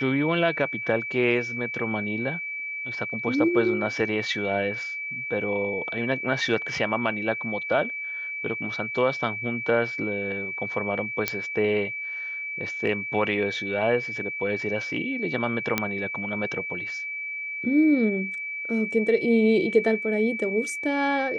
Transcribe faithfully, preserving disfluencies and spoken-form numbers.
Yo vivo en la capital que es Metro Manila. Está compuesta pues de una Mm, serie de ciudades, pero hay una, una ciudad que se llama Manila como tal, pero como están todas tan juntas, le conformaron pues este, este emporio de ciudades, si se le puede decir así, y le llaman Metro Manila como una metrópolis. mm. Oh, qué inter- ¿Y, y qué tal por ahí? ¿Te gusta?